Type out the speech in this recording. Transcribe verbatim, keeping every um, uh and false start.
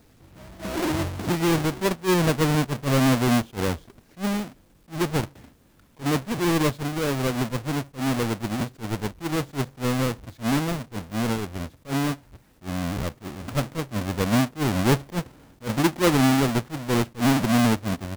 Sigue el deporte en la Academia Catalana de Emisoras. Cine y deporte. Con motivo de la salida de la Agrupación Española de Periodistas Deportivos, se estrenará esta semana, por primera vez en España, en la Jaca, concretamente en Huesca, la película del Mundial de Fútbol Español de mil novecientos